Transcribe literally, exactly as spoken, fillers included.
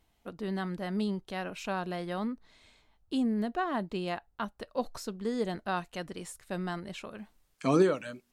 Du nämnde minkar och sjölejon. Innebär det att det också blir en ökad risk för människor? Ja, det gör det.